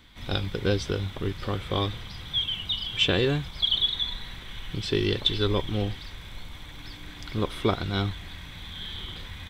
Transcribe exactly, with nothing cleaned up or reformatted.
um, but there's the reprofiled machete there. You can see the edge is a lot more, a lot flatter now.